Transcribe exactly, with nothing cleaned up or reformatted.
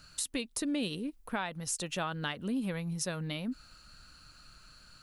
"Speak to me," cried Mister John Knightley, hearing his own name.